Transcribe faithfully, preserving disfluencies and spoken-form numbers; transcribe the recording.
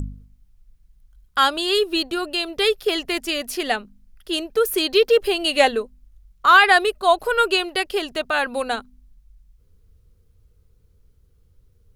আমি এই ভিডিও গেমটাই খেলতে চেয়েছিলাম কিন্তু সিডিটা ভেঙে গেল। আর আমি কখনো গেমটা খেলতে পারব না।